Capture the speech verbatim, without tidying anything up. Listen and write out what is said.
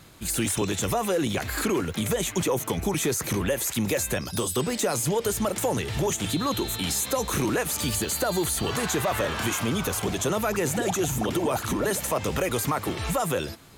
Chcuj słodycze Wawel jak król i weź udział w konkursie z królewskim gestem. Do zdobycia złote smartfony, głośniki Bluetooth i sto królewskich zestawów słodyczy Wawel. Wyśmienite słodycze na wagę znajdziesz w modułach Królestwa Dobrego Smaku. Wawel.